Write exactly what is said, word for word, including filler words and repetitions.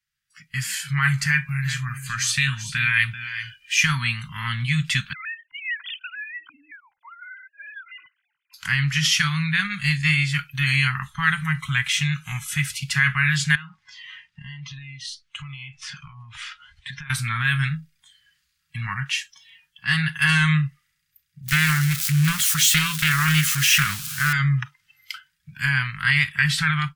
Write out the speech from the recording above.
if my typewriters were for sale that I'm showing on YouTube. I'm just showing them. They they are a part of my collection of fifty typewriters now. And today is twenty-eighth of two thousand eleven in March. And um, they are not for sale. They are only for show. Um, um, I I started up